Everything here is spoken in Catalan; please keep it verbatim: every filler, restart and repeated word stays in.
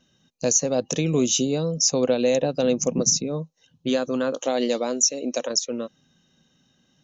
La seva trilogia sobre l'era de la informació li ha donat rellevància internacional.